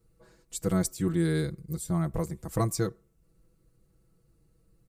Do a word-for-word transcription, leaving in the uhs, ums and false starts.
четиринайсети юли е националният празник на Франция.